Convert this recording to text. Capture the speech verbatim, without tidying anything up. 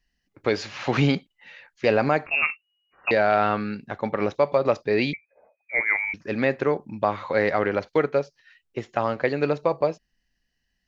Pues fui, fui a la máquina a, a comprar las papas, las pedí, el metro, bajo, eh, abrió las puertas, estaban cayendo las papas